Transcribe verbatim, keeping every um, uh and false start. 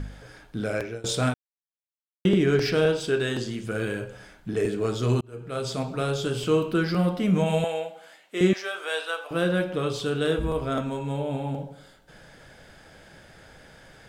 La jacinthe chasse les hivers, les oiseaux de place en place sautent gentiment, et je vais après la classe les voir un moment.